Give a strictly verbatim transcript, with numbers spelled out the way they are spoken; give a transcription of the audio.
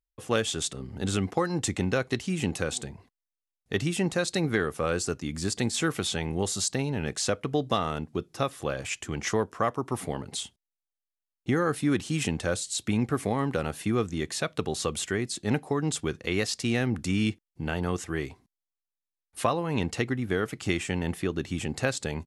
flash system, it is important to conduct adhesion testing. Adhesion testing verifies that the existing surfacing will sustain an acceptable bond with ToughFlash to ensure proper performance. Here are a few adhesion tests being performed on a few of the acceptable substrates in accordance with A S T M D nine oh three. Following integrity verification and field adhesion testing,